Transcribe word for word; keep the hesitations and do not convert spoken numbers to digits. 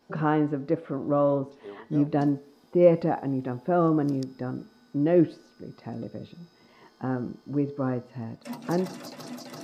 kinds of different roles. And you've done theatre and you've done film and you've done noticeably television um, with Brideshead. And